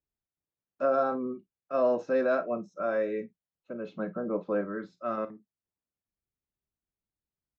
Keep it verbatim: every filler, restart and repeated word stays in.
Um, I'll say that once I finish my Pringle flavors. Um,